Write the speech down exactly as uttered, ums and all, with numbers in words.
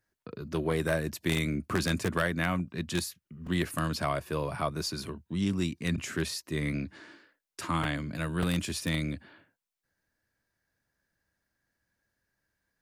the way that it's being presented right now, it just reaffirms how I feel, how this is a really interesting time and a really interesting